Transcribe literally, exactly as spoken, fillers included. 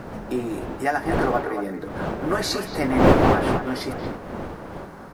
y ya la gente lo va creyendo. No existen enigmas, no existen